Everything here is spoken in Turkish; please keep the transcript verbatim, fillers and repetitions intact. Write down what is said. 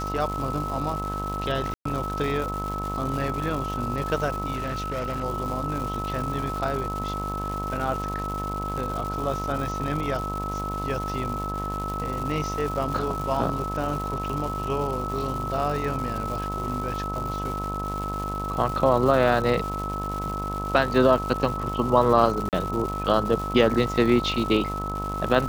yapmadım ama geldiğim noktayı anlayabiliyor musun? Ne kadar iğrenç bir adam olduğumu anlıyor musun? Kendimi kaybetmişim. Ben artık e, akıl hastanesine mi yat, yatayım? E, neyse ben bu bağımlılıktan kurtulmak zorundayım yani. Başka bunun bir açıklaması yok. Kanka vallahi yani bence de hakikaten kurtulman lazım yani. Bu şu anda geldiğin seviye hiç iyi değil. Ya ben de